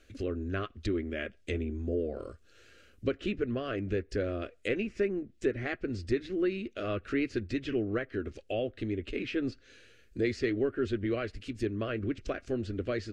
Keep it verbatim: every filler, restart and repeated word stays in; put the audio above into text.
People are not doing that anymore. But keep in mind that uh, anything that happens digitally uh, creates a digital record of all communications. And they say workers would be wise to keep in mind which platforms and devices